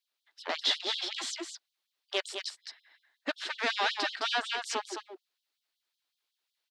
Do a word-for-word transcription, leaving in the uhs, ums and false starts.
Jetzt, jetzt, jetzt hüpfen wir heute quasi zum